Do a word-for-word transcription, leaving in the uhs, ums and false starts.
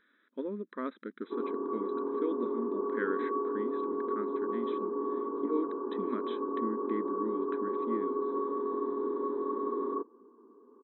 Although the prospect of such a post filled the humble parish priest with consternation, he owed too much to de Bérulle to refuse.